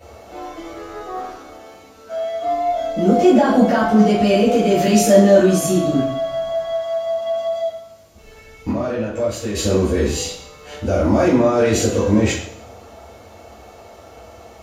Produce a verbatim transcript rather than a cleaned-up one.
Nu te da cu capul de perete de vrei să nărui zidul. Mare năpastă e să nu vezi, dar mai mare e să tocmești